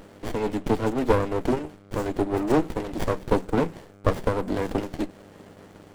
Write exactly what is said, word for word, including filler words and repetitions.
সঙ্গে যুক্ত থাকবে। যারা নতুন তাদেরকে বলবো চ্যানেলটি সাবস্ক্রাইব করে পাশে থাকা বেল আইকনে ক্লিক